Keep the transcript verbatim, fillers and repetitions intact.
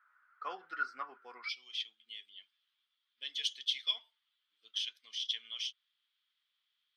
Kołdry znowu poruszyły się gniewnie. — Będziesz ty cicho? — wykrzyknął z ciemności.